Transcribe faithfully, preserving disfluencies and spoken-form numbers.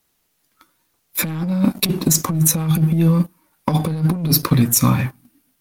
Ferner gibt es Polizeireviere auch bei der Bundespolizei.